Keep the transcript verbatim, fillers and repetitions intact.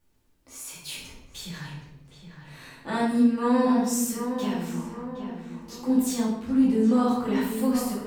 C'est une pyramide, un immense caveau qui contient plus de morts que la fosse